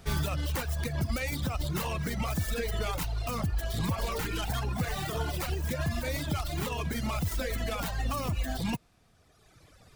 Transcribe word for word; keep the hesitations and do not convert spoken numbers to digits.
Threats get major, Lord be my savior. Uh, Marina Hellraiser. Threats get major, Lord be my savior. Uh,